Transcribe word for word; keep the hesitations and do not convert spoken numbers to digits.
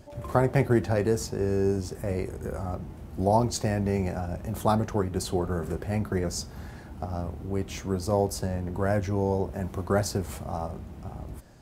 Chronic pancreatitis is a uh, long-standing uh, inflammatory disorder of the pancreas, uh, which results in gradual and progressive uh,